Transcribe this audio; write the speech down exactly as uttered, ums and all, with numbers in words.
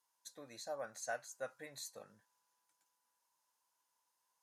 Estudis Avançats de Princeton.